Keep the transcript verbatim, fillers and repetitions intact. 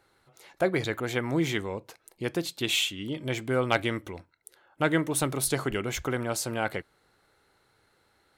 tak bych řekl, že můj život je teď těžší, než byl na Gimplu. Na Gimplu jsem prostě chodil do školy, měl jsem nějaké